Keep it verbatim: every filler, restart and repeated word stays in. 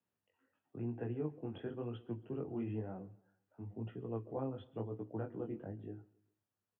L'interior conserva l'estructura original, en funció de la qual es troba decorat l'habitatge.